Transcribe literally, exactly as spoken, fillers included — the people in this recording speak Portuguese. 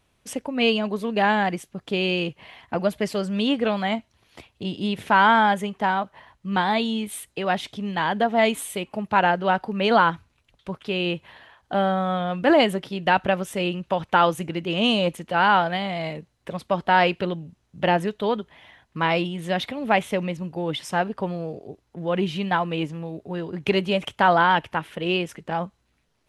você comer em alguns lugares, porque algumas pessoas migram, né? E, e fazem tal. Mas eu acho que nada vai ser comparado a comer lá. Porque, ahn, beleza, que dá pra você importar os ingredientes e tal, né? Transportar aí pelo Brasil todo. Mas eu acho que não vai ser o mesmo gosto, sabe? Como o o original mesmo, o, o ingrediente que tá lá, que tá fresco e tal.